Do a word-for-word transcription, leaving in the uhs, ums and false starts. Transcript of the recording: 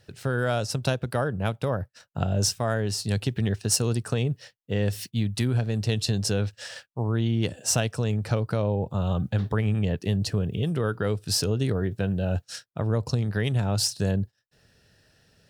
for uh, some type of garden outdoor. Uh, as far as, you know, keeping your facility clean, if you do have intentions of recycling cocoa um, and bringing it into an indoor grow facility or even uh, a real clean greenhouse, then